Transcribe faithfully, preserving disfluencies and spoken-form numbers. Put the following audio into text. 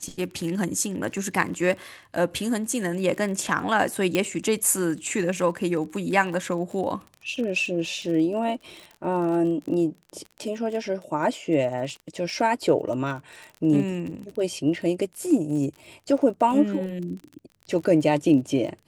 些平衡性了，就是感觉呃平衡技能也更强了，所以也许这次去的时候可以有不一样的收获。是是是，因为嗯、呃，你听说就是滑雪就刷久了嘛，你嗯会形成一个记忆，就会帮助嗯。你就更加进阶。